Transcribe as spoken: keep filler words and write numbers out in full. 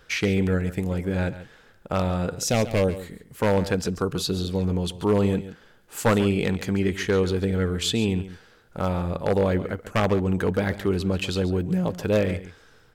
shamed or anything like that. Uh, South Park, for all intents and purposes, is one of the most brilliant, funny, and comedic shows I think I've ever seen. Uh, although I, I probably wouldn't go back to it as much as I would now today.